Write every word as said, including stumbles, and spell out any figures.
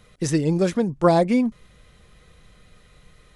Is the Englishman bragging?